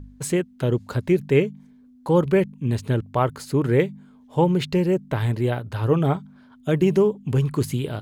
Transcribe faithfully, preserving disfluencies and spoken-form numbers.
ᱥᱮᱫ ᱛᱟᱹᱨᱩᱵᱽ ᱠᱷᱟᱹᱛᱤᱨᱛᱮ ᱠᱚᱨᱵᱮᱴ ᱱᱮᱥᱱᱟᱞ ᱯᱟᱨᱠ ᱥᱩᱨ ᱨᱮ ᱦᱳᱢ ᱥᱴᱮ ᱨᱮ ᱛᱟᱦᱮᱱ ᱨᱮᱭᱟᱜ ᱫᱷᱟᱨᱚᱱᱟ ᱟᱹᱰᱤ ᱫᱚ ᱵᱟᱹᱧ ᱠᱩᱥᱤᱭᱟᱜᱼᱟ ᱾